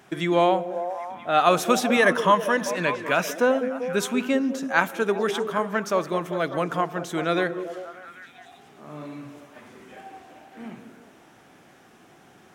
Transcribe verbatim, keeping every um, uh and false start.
with you all. Uh, I was supposed to be at a conference in Augusta this weekend. After the worship conference, I was going from like one conference to another. Um,